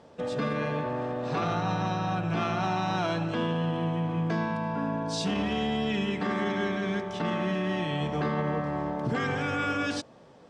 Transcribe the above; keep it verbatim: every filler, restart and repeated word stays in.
제 하나님 지극히 높으신